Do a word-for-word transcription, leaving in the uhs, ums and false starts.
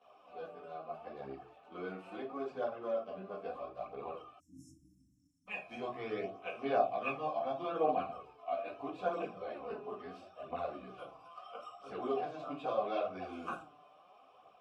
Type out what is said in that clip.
Nada más que añadir. Lo del fleco ese de arriba también me hacía falta, pero bueno. Digo que, mira, hablando, hablando de romanos, escucha lo que traigo, ¿eh? Porque es maravilloso. Seguro que has escuchado hablar del,